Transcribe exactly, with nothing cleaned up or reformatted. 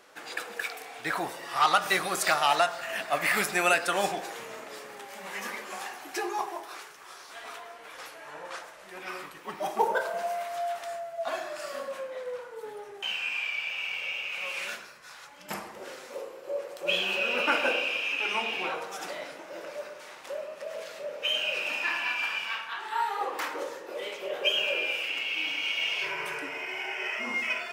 देखो हालत, देखो उसका हालत, अभी कुछ नहीं बोला। चलो चलो